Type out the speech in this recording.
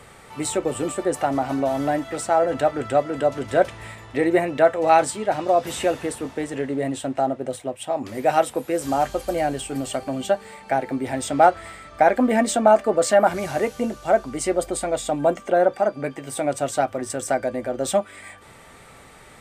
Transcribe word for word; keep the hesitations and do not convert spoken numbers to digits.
विश्वको जुनसुकै स्थानमा हामीलाई अनलाइन प्रसारण W W W dot radio बिहानी डट ओआरजी र हाम्रो अफिसियल फेसबुक पेज रेडियो बिहानी सन्तानब्बे दशमलव छ मेगाहर्जको पेज मार्फत पनि यहाँले सुन्न सक्नुहुन्छ कार्यक्रम बिहानी संवाद। कार्यक्रम बिहानी संवादको बसाइमा हामी हरेक दिन फरक विषयवस्तुसँग सम्बन्धित रहेर फरक व्यक्तित्वसँग चर्चा परिचर्चा गर्ने गर्दछौँ।